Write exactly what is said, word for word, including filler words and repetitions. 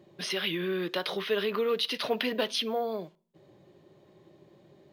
Sérieux, t'as trop fait le rigolo, tu t'es trompé de bâtiment.